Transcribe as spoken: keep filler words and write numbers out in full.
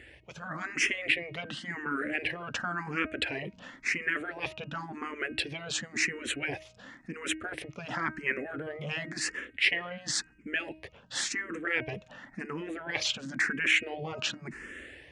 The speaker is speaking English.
With her unchanging good humor and her eternal appetite, she never left a dull moment to those whom she was with, and was perfectly happy in ordering eggs, cherries, milk, stewed rabbit, and all the rest of the traditional luncheon.